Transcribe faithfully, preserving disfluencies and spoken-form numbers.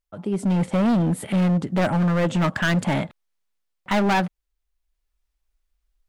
these new things and their own original content. I love